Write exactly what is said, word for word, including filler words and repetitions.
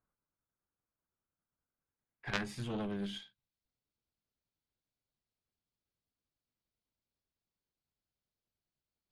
Telsiz olabilir.